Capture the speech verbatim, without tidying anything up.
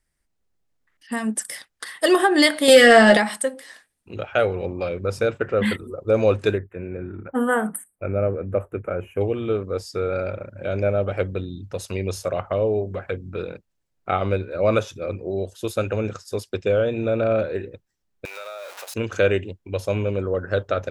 فهمتك. المهم لقي راحتك. بحاول والله، بس هي الفكرة في ال- زي ما قلت لك ان ال... بالضبط. ان انا الضغط بتاع الشغل بس، آه، يعني انا بحب التصميم الصراحة، وبحب اعمل وانا ش... وخصوصا كمان الاختصاص بتاعي ان انا تصميم خارجي، بصمم الواجهات بتاعت